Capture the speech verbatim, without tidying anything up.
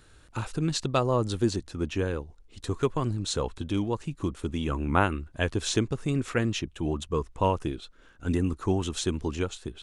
After Mister Ballard's visit to the jail, he took upon himself to do what he could for the young man, out of sympathy and friendship towards both parties, and in the cause of simple justice.